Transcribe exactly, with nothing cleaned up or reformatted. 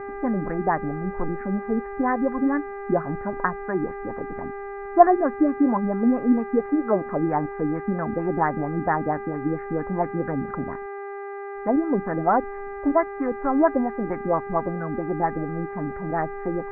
يعني بريدات من خودشون حفظ کرده بودن یا هم تا افزایش داده بودن. ولی نکته که مهمه اینه که توی روزهای افزایش نمره بعد یعنی بعد از یازدهش رو تجربه میکنن. در این مطالعات فقط سی و چهار درصد گاوها با نمره بدنی کمتر از